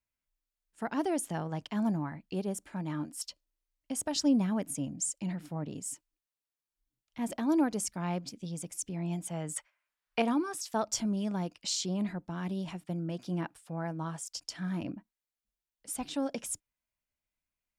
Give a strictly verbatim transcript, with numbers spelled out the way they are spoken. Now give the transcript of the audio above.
For others, though, like Eleanor, it is pronounced, especially now, it seems, in her forties. As Eleanor described these experiences, it almost felt to me like she and her body have been making up for lost time. Sexual experiences